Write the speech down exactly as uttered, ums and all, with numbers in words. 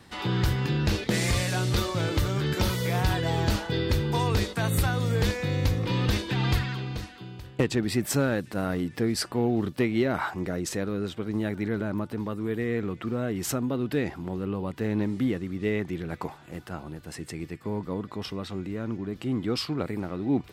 Etxe bizitza eta itoizko urtegia, gai zeharo desberdinak direla ematen badu ere lotura izan badute modelo baten bi adibide direlako. Eta honetaz hitz egiteko gaurko solasaldian gurekin Josu Larrinaga dugu.